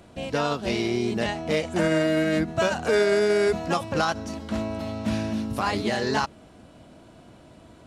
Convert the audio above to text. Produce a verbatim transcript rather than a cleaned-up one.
Dorine et Eupe, Eupe noch platt. Freie La